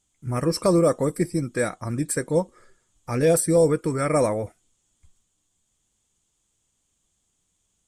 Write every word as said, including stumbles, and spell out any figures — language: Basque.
Marruskadura koefizientea handitzeko, aleazioa hobetu beharra dago.